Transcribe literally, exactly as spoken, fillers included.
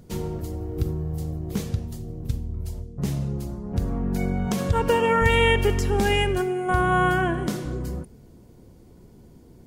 I better read between the lines.